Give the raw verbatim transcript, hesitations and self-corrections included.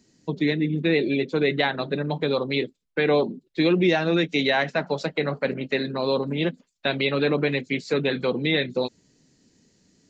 o tú bien dijiste el hecho de ya no tenemos que dormir, pero estoy olvidando de que ya estas cosas que nos permite el no dormir, también uno de los beneficios del dormir. Entonces,